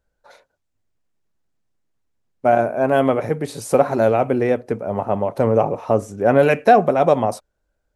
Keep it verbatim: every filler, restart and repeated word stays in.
ما انا ما بحبش الصراحه الالعاب اللي هي بتبقى مع- معتمده على الحظ دي. انا لعبتها وبلعبها مع صحابي.